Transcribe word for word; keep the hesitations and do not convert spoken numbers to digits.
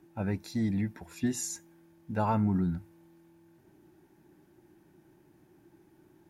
avec qui il eut pour fils Daramulun.